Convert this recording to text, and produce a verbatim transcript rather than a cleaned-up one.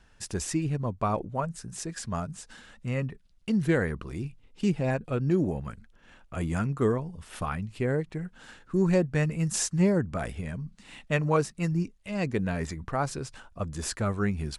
to see him about once in six months, and invariably he had a new woman, a young girl of fine character, who had been ensnared by him and was in the agonizing process of discovering his